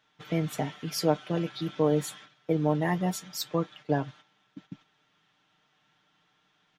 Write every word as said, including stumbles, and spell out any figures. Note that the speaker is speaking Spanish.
Defensa y su actual equipo es el Monagas Sport Club.